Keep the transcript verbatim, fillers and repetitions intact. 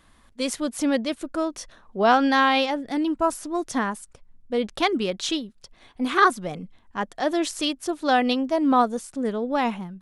This would seem a difficult, well nigh an impossible task, but it can be achieved, and has been, at other seats of learning than modest little Wareham.